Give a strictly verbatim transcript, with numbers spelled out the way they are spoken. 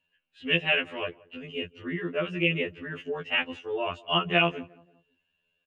Smith had him for like, I think he had three or, that was the game he had three or four tackles for loss. On Dalvin,